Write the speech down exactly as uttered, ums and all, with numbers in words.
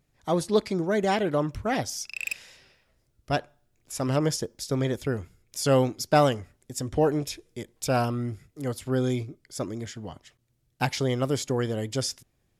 I was looking right at it on press. But somehow missed it. Still made it through. So spelling, it's important. It, um, you know, it's really something you should watch. Actually, another story that I just